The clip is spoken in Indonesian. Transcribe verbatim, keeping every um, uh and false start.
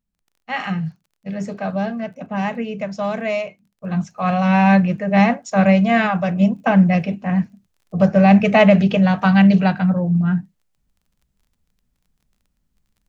Heeh, dulu suka banget tiap hari, tiap sore pulang sekolah gitu kan, sorenya badminton dah kita. Kebetulan kita ada bikin lapangan di belakang rumah.